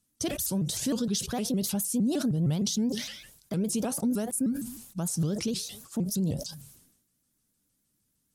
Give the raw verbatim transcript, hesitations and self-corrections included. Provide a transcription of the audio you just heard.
Tipps und führe Gespräche mit faszinierenden Menschen, damit sie das umsetzen, was wirklich funktioniert.